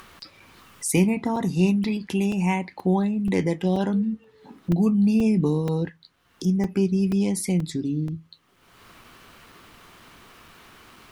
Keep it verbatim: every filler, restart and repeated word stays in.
Senator Henry Clay had coined the term "good neighbor" in the previous century.